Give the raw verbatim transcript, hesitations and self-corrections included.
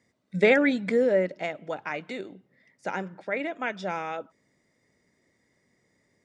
very good at what I do. So I'm great at my job.